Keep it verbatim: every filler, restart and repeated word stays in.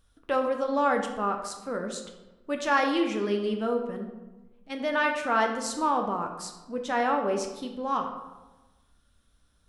looked over the large box first, which I usually leave open, and then I tried the small box, which I always keep locked.